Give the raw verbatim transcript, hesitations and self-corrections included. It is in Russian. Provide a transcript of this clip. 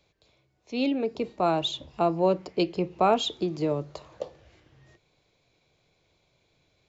фильм экипаж а вот экипаж идет